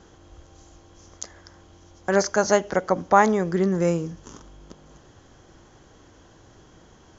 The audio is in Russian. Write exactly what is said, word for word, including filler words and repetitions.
рассказать про компанию greenway